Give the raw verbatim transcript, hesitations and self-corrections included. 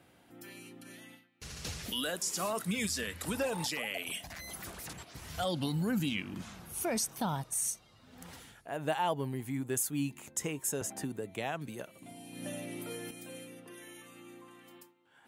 Let's talk music with M J. Album review. First thoughts. And the album review this week takes us to the Gambia.